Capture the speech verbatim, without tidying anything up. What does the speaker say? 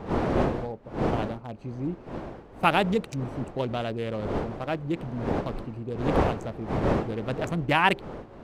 خب بعدا هر چیزی فقط یک جور فوتبال بلده ارائه بده، فقط یک جور تاکتیکی داره، یک فلسفه داره و اصلا درک